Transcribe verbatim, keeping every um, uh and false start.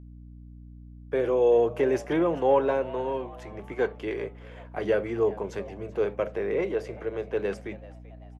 Pero que le escriba un hola no significa que haya habido consentimiento de parte de ella, simplemente le ha escrito